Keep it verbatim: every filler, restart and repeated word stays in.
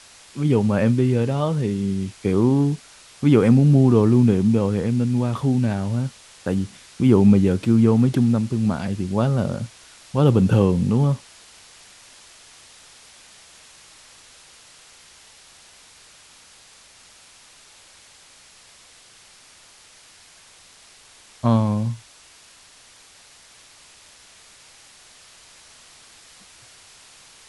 Ví dụ mà em đi ở đó thì kiểu ví dụ em muốn mua đồ lưu niệm đồ thì em nên qua khu nào ha? Tại vì ví dụ mà giờ kêu vô mấy trung tâm thương mại thì quá là quá là bình thường đúng không? Ờ,